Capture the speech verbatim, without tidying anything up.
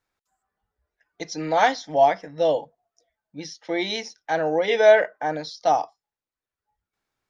It's a nice walk though, with trees and a river and stuff.